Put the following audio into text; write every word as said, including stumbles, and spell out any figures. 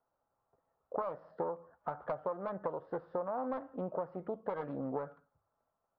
Questo ha casualmente lo stesso nome in quasi tutte le lingue.